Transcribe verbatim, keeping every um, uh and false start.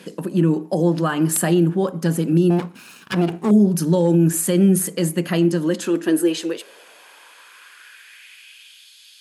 you know, Auld Lang Syne, what does it mean? I mean, old long syns is the kind of literal translation which